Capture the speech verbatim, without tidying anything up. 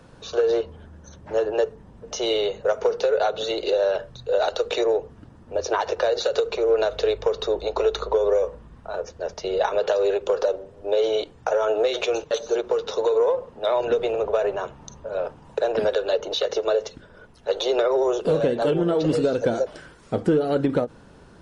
ስለዚህ ነቲ ራፖርተር አብዚ አቶኪሩ መጽናዕት ካይድስ አቶኪሩ ናፍት ሪፖርቱ ኢንክሉድ ከጎብሮ ናፍቲ አመታዊ ሪፖርት ሜይ around May June ሪፖርት ከጎብሮ ናኦም ሎቢን ምግባሪና ቀንዲ መደብናት ኢኒሺያቲቭ ማለት እጂ ነው ኦኬ ቀልሙና ወምስ ጋርካ አብተ አዲምካ